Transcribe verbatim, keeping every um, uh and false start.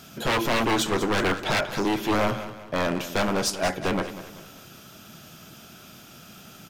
The co-founders were the writer Pat Califia and feminist academic